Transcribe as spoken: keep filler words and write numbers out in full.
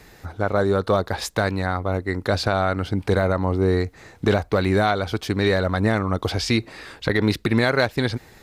la radio a toda castaña para que en casa nos enteráramos de, de la actualidad a las ocho y media de la mañana, una cosa así. O sea que mis primeras reacciones